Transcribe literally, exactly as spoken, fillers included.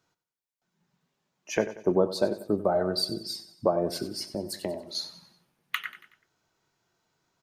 Check the website for viruses, biases, and scams.